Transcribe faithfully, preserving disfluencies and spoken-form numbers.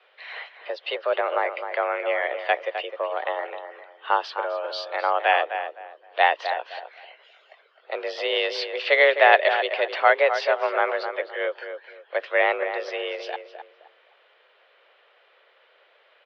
Because people don't like going near infected people and hospitals and all that bad stuff. And disease, we figured that if we could target several members of the group with random disease,